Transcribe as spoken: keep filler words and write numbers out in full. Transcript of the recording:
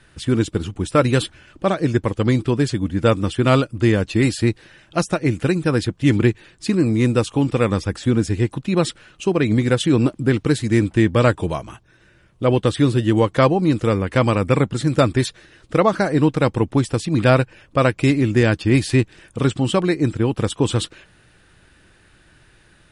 presupuestarias para el Departamento de Seguridad Nacional D H S hasta el treinta de septiembre sin enmiendas contra las acciones ejecutivas sobre inmigración del presidente Barack Obama. La votación se llevó a cabo mientras la Cámara de Representantes trabaja en otra propuesta similar para que el D H S, responsable entre otras cosas